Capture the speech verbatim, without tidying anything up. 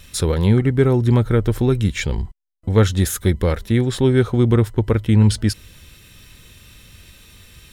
Голосование у либерал-демократов логичным. Вождистской партии в условиях выборов по партийным спискам